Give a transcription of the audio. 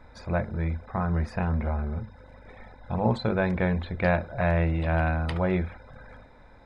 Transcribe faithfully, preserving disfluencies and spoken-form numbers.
select the primary sound driver. I'm also then going to get a uh, wave